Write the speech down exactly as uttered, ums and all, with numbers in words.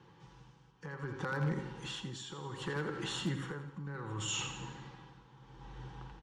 Every time he saw her, he felt nervous.